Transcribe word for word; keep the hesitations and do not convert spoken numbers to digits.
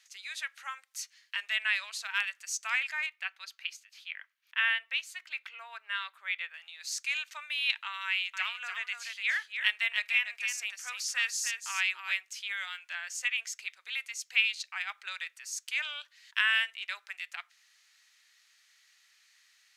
the user prompt, and then I also added the style guide that was pasted here. And basically Claude now created a new skill for me. I downloaded, I downloaded it, here, it here, and then and again, again the same the process. Same process. I, I went here on the settings capabilities page, I uploaded the skill, and it opened it up.